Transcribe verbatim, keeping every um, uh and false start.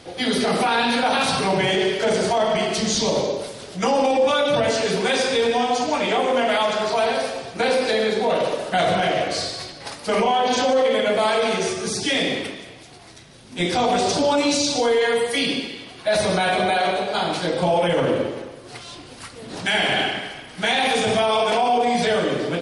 He was confined to the hospital bed because his heart beat too slow. Normal blood pressure is less than one twenty. Y'all remember algebra class? Less than is what? Mathematics. The largest organ in the body is the skin. It covers twenty square feet. That's a mathematical concept called area. Now, math is involved in all these areas.